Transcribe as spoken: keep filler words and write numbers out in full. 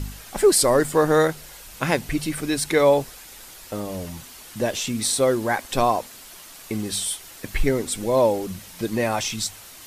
I feel sorry for her. I have pity for this girl, um, that she's so wrapped up in this appearance world that now she's